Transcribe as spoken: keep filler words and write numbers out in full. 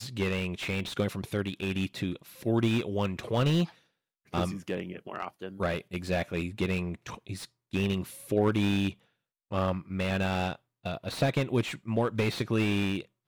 getting changed, going from thirty eighty to forty-one twenty. Because um, he's getting it more often. Right, exactly. He's getting he's gaining forty um, mana uh, a second, which more basically